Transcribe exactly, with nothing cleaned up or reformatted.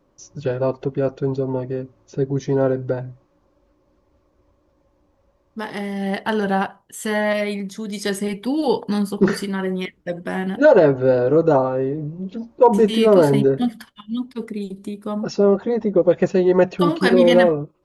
Cioè l'altro piatto, insomma, che sai cucinare bene. Ma eh, allora, se il giudice sei tu, non so cucinare niente bene. Non è vero, dai, Sì, tu sei obiettivamente. molto, molto critico. Sono critico perché se gli metti un Comunque mi chilo viene, là.